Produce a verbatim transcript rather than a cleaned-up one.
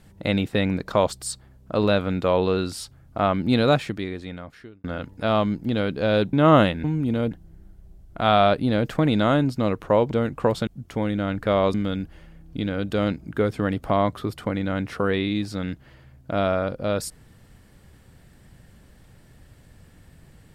anything that costs eleven dollars. Um, you know, that should be easy enough, shouldn't it? Um, you know, uh, nine, you know, uh, you know, twenty-nine's not a problem. Don't cross twenty-nine cars and, you know, don't go through any parks with twenty-nine trees and, uh, uh,